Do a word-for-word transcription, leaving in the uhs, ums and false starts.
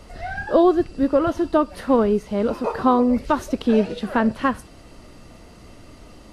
All the we've got lots of dog toys here, lots of Kongs, Buster Cubes, which are fantastic.